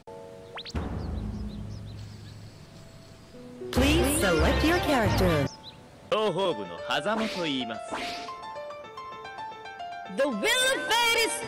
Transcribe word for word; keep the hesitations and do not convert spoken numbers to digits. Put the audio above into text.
Please select your character. The will of fate is